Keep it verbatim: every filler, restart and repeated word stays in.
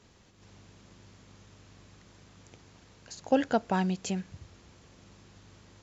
сколько памяти